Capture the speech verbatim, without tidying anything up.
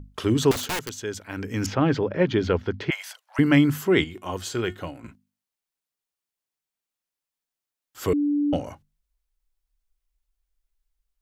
occlusal surfaces and incisal edges of the teeth remain free of silicone. Furthermore,